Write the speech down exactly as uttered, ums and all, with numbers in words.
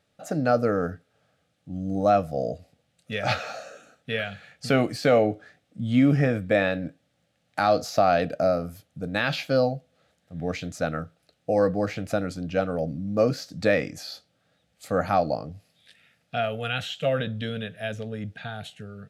That's another level. Yeah. Yeah. So, so you have been outside of the Nashville abortion center or abortion centers in general most days for how long? Uh, when I started doing it as a lead pastor,